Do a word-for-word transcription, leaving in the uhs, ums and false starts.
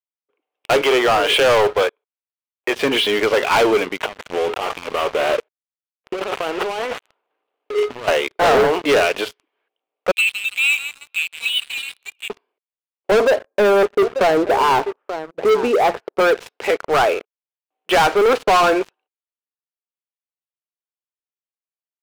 I get it, you're on a show, but it's interesting because, like, I wouldn't be comfortable talking about that. With a friend's wife? Right. Oh. Yeah, just... One of the Eric' friends asked, did the experts pick right? Jasmine responds,